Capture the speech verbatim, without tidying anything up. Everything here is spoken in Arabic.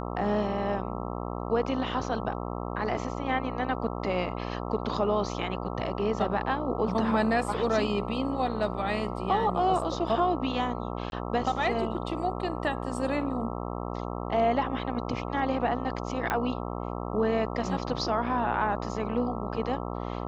آم، وادي اللي حصل بقى، على اساس يعني ان انا كنت كنت خلاص، يعني كنت اجازة طب بقى وقلت هما هاخد ناس راحتي. قريبين ولا بعاد اه يعني اه أصدقاء؟ صحابي يعني. طب بس عادي كنت ممكن تعتذري لهم. آه لا، ما احنا متفقين عليها بقالنا كتير قوي، مم. وكسفت بصراحة اعتذر لهم وكده.